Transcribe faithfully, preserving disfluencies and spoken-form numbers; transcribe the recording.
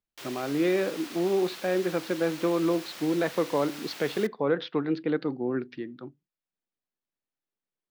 कमाल ये वो उस टाइम पे सबसे बेस्ट जो लोग स्कूल लाइफ और कॉल स्पेशली कॉलेज स्टूडेंट्स के लिए तो गोल्ड थी एकदम।